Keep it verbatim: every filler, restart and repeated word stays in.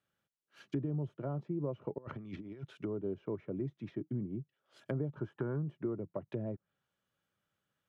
De demonstratie was georganiseerd door de Socialistische Unie en werd gesteund door de partij